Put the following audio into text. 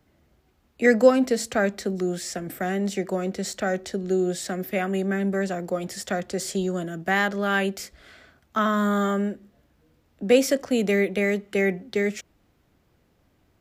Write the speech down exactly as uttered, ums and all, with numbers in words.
you're going to start to lose some friends. You're going to start to lose some family members are going to start to see you in a bad light. Um, basically, they're they're they're they're